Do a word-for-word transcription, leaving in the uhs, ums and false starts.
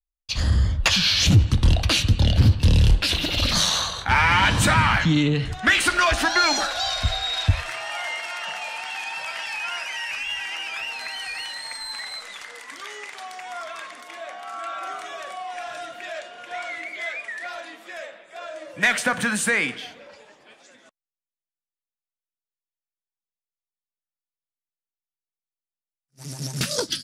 Ah, time! Yeah. Make some noise for Boomer! Next up to the stage.